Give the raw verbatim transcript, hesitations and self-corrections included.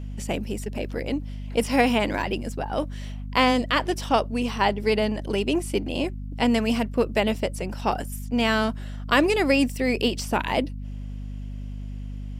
the same piece of paper in. It's her handwriting as well. And at the top, we had written leaving Sydney, and then we had put benefits and costs. Now, I'm going to read through each side.